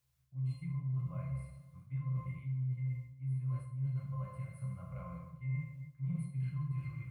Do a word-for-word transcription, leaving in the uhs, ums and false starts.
Учтиво улыбаясь, в белом переднике и с белоснежным полотенцем на правой руке, к ним спешил дежурный.